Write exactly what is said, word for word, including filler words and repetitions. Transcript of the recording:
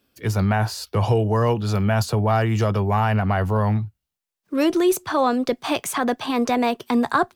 is a mess. The whole world is a mess, so why do you draw the line at my room? Rudely's poem depicts how the pandemic and the